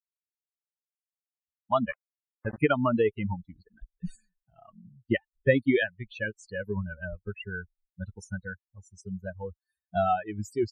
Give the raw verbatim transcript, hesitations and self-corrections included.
Monday. Had the kid on Monday, came home Tuesday night. Um, yeah, thank you. And big shouts to everyone at uh, Berkshire Medical Center, Health Systems, that whole, uh, it was, it was